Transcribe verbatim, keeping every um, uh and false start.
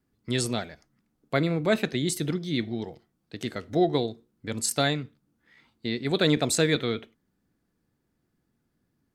не знали. Помимо Баффета есть и другие гуру, такие как Богл, Бернстайн. И, и вот они там советуют